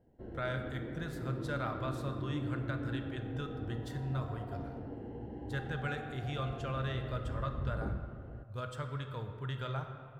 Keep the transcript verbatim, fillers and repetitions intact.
ପ୍ରାୟ ଏକତିରିଶ ହଜାର ଆବାସ ଦୁଇ ଘଣ୍ଟା ଧରି ବିଦ୍ୟୁତ୍ ବିଚ୍ଛିନ୍ନ ହୋଇଗଲା ଯେତେବେଳେ ଏହି ଅଞ୍ଚଳରେ ଏକ ଝଡ଼ ଦ୍ୱାରା ଗଛଗୁଡ଼ିକ ଉପୁଡ଼ିଗଲା